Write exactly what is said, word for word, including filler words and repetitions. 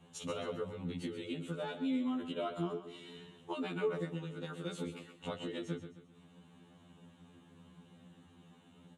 But I hope everyone will be tuning in for that, media monarchy dot com. On that note, I think we'll leave it there for this week. Talk to you again soon.